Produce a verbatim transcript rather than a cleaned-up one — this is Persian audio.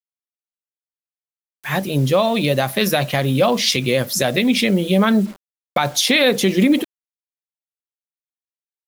بعد اینجا یه دفعه زکریا شگفت زده میشه، میگه من بچه چجوری میتونم